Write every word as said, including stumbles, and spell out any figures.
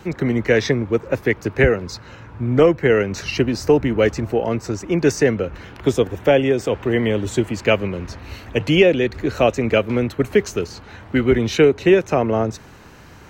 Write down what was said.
communication with affected parents. No parents should still be waiting for answers in December because of the failures of Premier Lesufi's government. A D A-led Gauteng government would fix this. We would ensure clear timelines